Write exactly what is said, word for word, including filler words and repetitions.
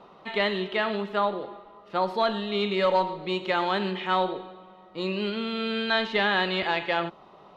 الكوثر فصل لربك وانحر إن شانئك